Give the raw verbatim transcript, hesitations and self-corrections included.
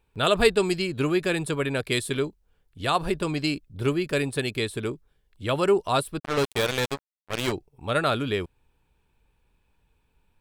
నలభై తొమ్మిది ధృవీకరించబడిన కేసులు, యాభై తొమ్మిది ధృవీకరించని కేసులు, ఎవరూ ఆస్పత్రిలో చేరలేదు మరియు మరణాలు లేవు.